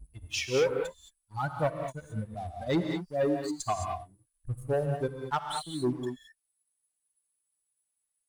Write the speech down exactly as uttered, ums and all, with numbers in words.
In short, our doctor in about eight days' time performed an absolute